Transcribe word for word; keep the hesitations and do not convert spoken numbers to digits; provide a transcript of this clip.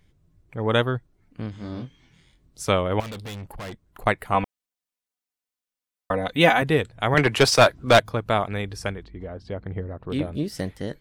or whatever. Mm-hmm. So it wound up being quite quite common. Yeah, I did. I wanted to just that that clip out and then need to send it to you guys so y'all can hear it after we're you, done. You sent it.